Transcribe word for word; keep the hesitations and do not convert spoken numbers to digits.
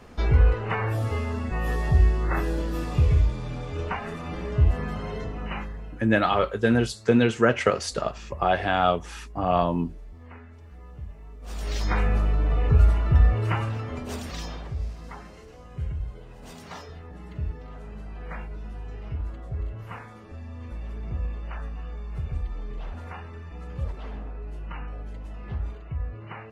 And then uh, then there's then there's retro stuff. I have um,